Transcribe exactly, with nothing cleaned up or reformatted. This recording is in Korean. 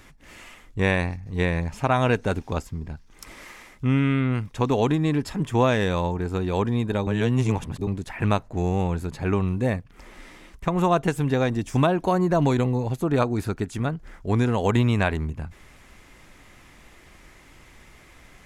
예, 예, 사랑을 했다 듣고 왔습니다. 음, 저도 어린이를 참 좋아해요. 그래서 어린이들하고 연인공도 잘 맞고 그래서 잘 노는데 평소 같았으면 제가 이제 주말권이다 뭐 이런 거 헛소리 하고 있었겠지만 오늘은 어린이날입니다.